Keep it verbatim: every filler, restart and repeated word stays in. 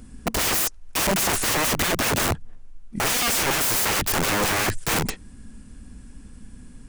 This takes a far bit better. You also have to say to how I think.